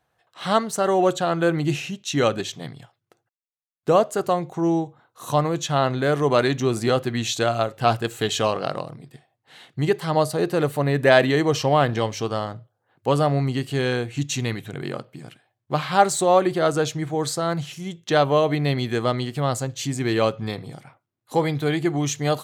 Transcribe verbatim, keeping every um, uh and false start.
همسر بابا چندلر میگه هیچ یادش نمیاد. دادستان کرو خانم چندلر رو برای جزئیات بیشتر تحت فشار قرار میده. میگه تماس‌های تلفنی دریایی با شما انجام شدن. بازم اون میگه که هیچی نمیتونه به یاد بیاره و هر سوالی که ازش میپرسن هیچ جوابی نمیده و میگه که من اصلا چیزی به یاد نمیارم. خب اینطوری که بوش میاد